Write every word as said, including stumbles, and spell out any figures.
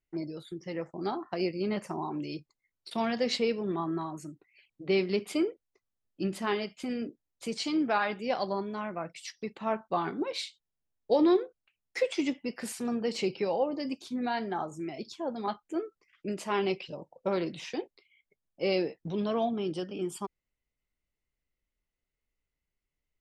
ediyorsun telefona. Hayır, yine tamam değil. Sonra da şey bulman lazım. Devletin internetin için verdiği alanlar var. Küçük bir park varmış. Onun küçücük bir kısmında çekiyor. Orada dikilmen lazım ya. İki adım attın, internet yok. Öyle düşün. Ee, bunlar olmayınca da insan